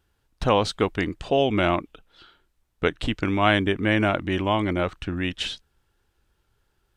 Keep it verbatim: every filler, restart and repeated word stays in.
telescoping pole mount, but keep in mind it may not be long enough to reach